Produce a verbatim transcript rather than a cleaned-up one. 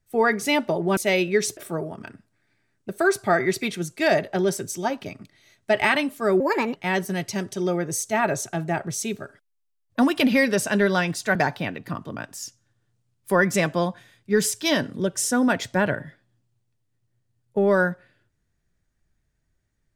For example, one say you're for a woman. The first part, your speech was good, elicits liking, but adding for a woman adds an attempt to lower the status of that receiver. And we can hear this underlying strong backhanded compliments. For example, your skin looks so much better. Or,